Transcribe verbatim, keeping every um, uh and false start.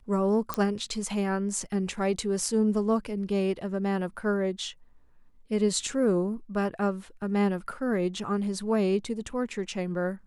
Raoul clenched his hands and tried to assume the look and gait of a man of courage. It is true, but of a man of courage on his way to the torture chamber.